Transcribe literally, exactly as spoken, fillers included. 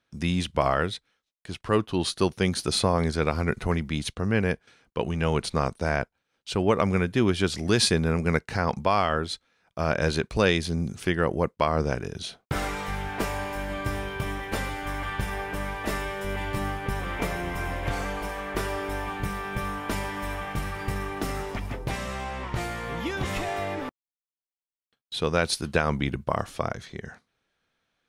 these bars because Pro Tools still thinks the song is at one hundred twenty beats per minute, but we know it's not that. So what I'm going to do is just listen, and I'm going to count bars uh, as it plays and figure out what bar that is. So that's the downbeat of bar five here.